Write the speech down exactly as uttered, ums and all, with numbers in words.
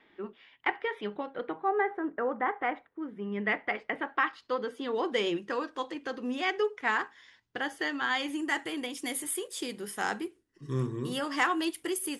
É porque assim, eu, eu tô começando, eu detesto cozinha, detesto essa parte toda assim, eu odeio. Então eu tô tentando me educar pra ser mais independente nesse sentido, sabe? E Uhum. eu realmente preciso.